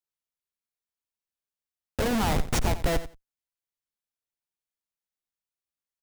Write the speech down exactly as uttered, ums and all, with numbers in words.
might expect